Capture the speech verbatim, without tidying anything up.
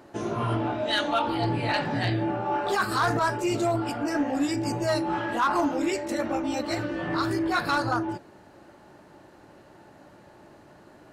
क्या खास बात थी जो इतने मुरीद इतने लाखों मुरीद थे बमिया के, आखिर क्या खास बात थी?